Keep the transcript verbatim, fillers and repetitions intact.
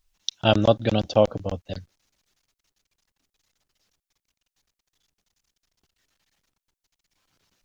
I'm not gonna talk about them.